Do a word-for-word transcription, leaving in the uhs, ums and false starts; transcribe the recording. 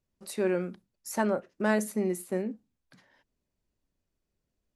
atıyorum sen Mersinlisin.